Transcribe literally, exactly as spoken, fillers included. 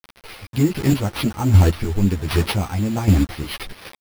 gilt in Sachsen-Anhalt für Hundebesitzer eine Leinenpflicht.